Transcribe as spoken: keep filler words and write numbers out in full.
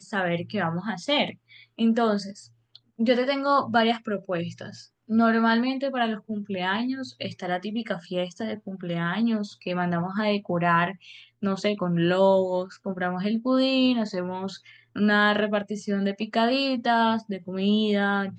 saber qué vamos a hacer. Entonces, yo te tengo varias propuestas. Normalmente para los cumpleaños está la típica fiesta de cumpleaños que mandamos a decorar, no sé, con globos, compramos el pudín, hacemos una repartición de picaditas, de comida,